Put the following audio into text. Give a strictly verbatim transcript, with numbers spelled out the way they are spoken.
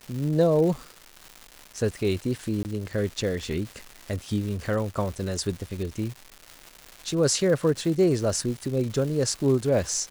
No, said Katy, feeling her chair shake and keeping her own countenance with difficulty. She was here for three days last week to make Johnny a school dress.